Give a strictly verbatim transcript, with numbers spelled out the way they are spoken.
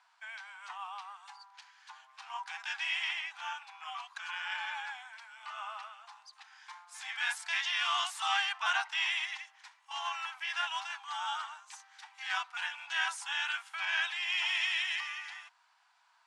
Lo que te digan no lo creas. Si ves que yo soy para ti, olvida lo demás y aprende a ser feliz.